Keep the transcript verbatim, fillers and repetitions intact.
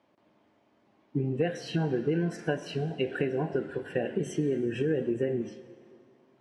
Une version de démonstration est présente pour faire essayer le jeu à des amis.